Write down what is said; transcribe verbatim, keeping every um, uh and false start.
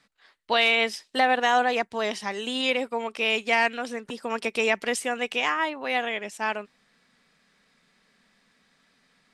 Pues la verdad ahora ya puedes salir, es como que ya no sentís como que aquella presión de que, ay, voy a regresar.